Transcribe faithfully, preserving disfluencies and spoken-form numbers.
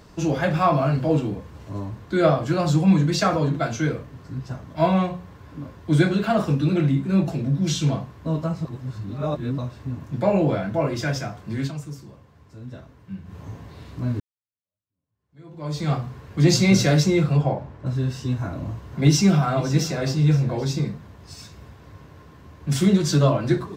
我说我害怕嘛，让你抱着我。嗯，对啊，我就当时后面我就被吓到，我就不敢睡了。真的假的？啊、嗯，我昨天不是看了很多那个离那个恐怖故事吗？那我当时有故事，你不要别人高兴了。你抱了我呀，你抱了一下下，你就去上厕所了。真的假的？嗯，那你没有不高兴啊？我今天今天起来心情很好。那是心寒了吗？没心寒啊，我今天起来心情很高兴。你所以你就知道了，你这